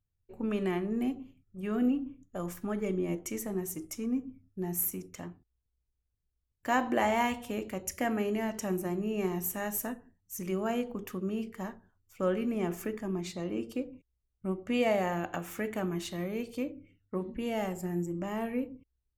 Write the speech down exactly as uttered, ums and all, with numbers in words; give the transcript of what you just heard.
kumi na nne Juni elfu moja mia tisa na sitini na sita. Kabla yake katika maeneo ya Tanzania ya sasa ziliwahi kutumika florini ya Afrika Mashariki, rupia ya Afrika Mashariki, rupia ya Zanzibari,